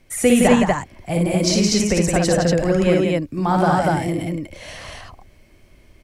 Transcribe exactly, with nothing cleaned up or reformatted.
see, see that. that. And, and she's just been such, such a brilliant mother. And, and